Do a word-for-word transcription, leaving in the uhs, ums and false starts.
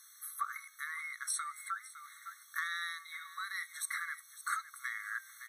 So three, and you let it just kind of cook there.